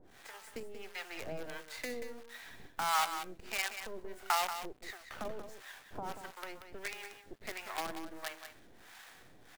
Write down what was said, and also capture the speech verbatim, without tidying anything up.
conceived in the other two. Um, cancel this out with two coats, possibly three, depending on the length